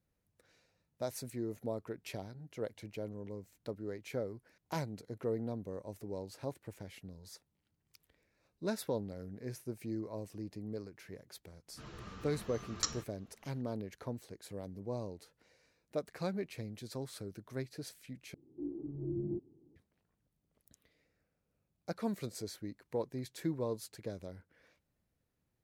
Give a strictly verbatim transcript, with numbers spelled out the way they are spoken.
That's the view of Margaret Chan, Director General of W H O, and a growing number of the world's health professionals. Less well known is the view of leading military experts, those working to prevent and manage conflicts around the world, that climate change is also the greatest future. A conference this week brought these two worlds together